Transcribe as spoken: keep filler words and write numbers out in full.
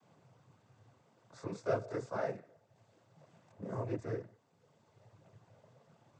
some stuff that's like, you don't get to